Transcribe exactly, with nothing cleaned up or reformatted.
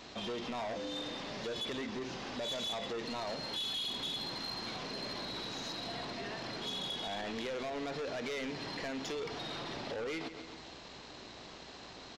Update now. Just click this button, update now, and here one message again, come to read